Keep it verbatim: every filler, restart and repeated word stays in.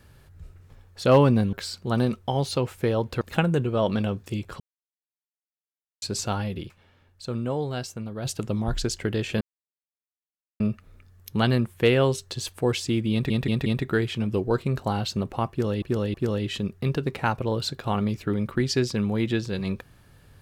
So, and then Lenin also failed to kind of the development of the society. So no less than the rest of the Marxist tradition, Lenin fails to foresee the integration of the working class and the population into the capitalist economy through increases in wages and income.